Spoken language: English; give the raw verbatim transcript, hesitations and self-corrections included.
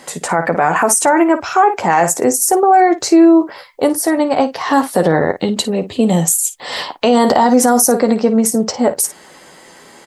to talk about how starting a podcast is similar to inserting a catheter into a penis. And Abby's also going to give me some tips